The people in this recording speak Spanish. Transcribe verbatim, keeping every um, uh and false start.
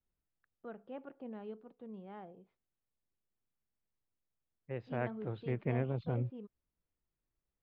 ¿Por qué? Porque no hay oportunidades y la Exacto, sí, justicia tienes es razón. pésima.